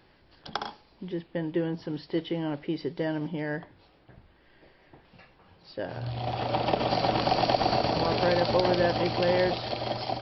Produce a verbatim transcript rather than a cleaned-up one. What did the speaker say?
Just been doing some stitching on a piece of denim here. So, walk right up over that big layers.